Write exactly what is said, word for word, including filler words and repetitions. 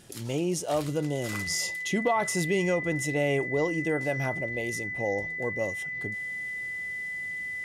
Maze of the Mims. Two boxes being opened today. Will either of them have an amazing pull, or both? Could